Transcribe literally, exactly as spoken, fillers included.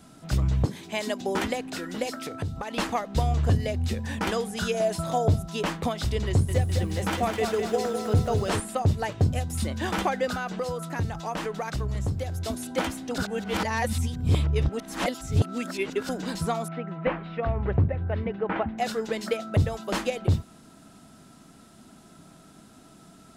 Hannibal Lecter, lecture, body part bone collector. Nosy ass hoes get punched in the septum. That's part of the woes for throwing soft like Epsom. Part of my bros kinda off the rocker and steps. Don't step stupid that I see. If we see we get the food. Zone six vet, showing respect a nigga forever and that, but don't forget it.